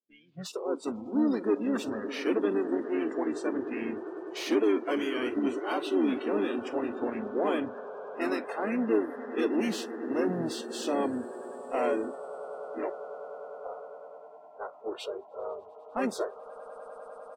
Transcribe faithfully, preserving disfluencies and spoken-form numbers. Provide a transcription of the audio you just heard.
he still had some really good years in there. Should have been M V P in twenty seventeen. Should have, I mean, he was absolutely killing it in twenty twenty-one. And it kind of at least lends some, uh, you know, not foresight, um, hindsight